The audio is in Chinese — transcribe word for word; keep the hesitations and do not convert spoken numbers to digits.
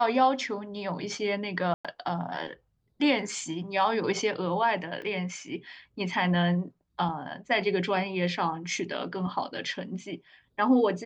要要求你有一些那个呃练习，你要有一些额外的练习，你才能呃在这个专业上取得更好的成绩。然后我记